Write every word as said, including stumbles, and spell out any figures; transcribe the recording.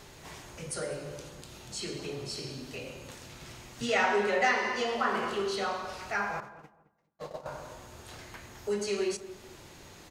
会做受定十二家。伊也为着咱永远的救赎，甲我有一位。